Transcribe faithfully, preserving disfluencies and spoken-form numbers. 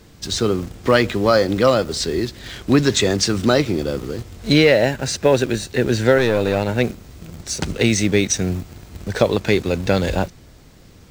to sort of break away and go overseas with the chance of making it over there? Yeah, I suppose it was it was very early on. I think some Easy Beats and a couple of people had done it. That